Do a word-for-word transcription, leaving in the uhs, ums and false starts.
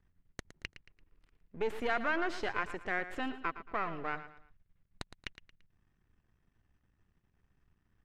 Besiaba no hyɛ asetarten akokɔangwa.